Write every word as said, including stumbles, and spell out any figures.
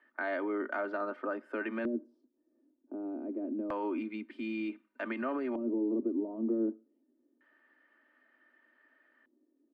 I we were, I was on there for like thirty minutes. Uh, I got no E V P. I mean, normally you want to go a little bit longer.